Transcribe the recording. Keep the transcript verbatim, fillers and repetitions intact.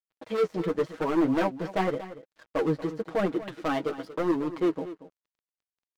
hastened to this form and knelt beside it, but was disappointed to find it was only Tiggle.